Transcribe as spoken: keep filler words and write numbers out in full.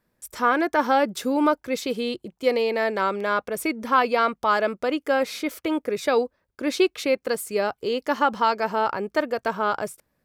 स्थानतः झूम कृषिः इत्यनेन नाम्ना प्रसिद्धायां पारम्परिक शिफ्टिङ्ग् कृषौ, कृषिक्षेत्रस्य एकः भागः अन्तर्गतः अस्ति।